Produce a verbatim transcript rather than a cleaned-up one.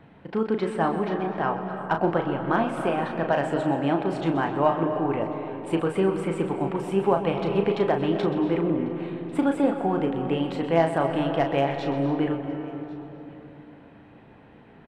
Instituto de Saúde Mental, a companhia mais certa para seus momentos de maior loucura. Se você é obsessivo-compulsivo, aperte repetidamente o número um. Se você é codependente, peça a alguém que aperte o número